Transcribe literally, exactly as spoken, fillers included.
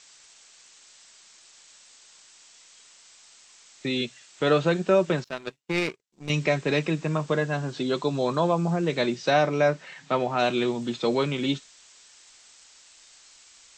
Sí, pero ¿sabes qué estaba pensando? Es que me encantaría que el tema fuera tan sencillo como no vamos a legalizarlas, vamos a darle un visto bueno y listo.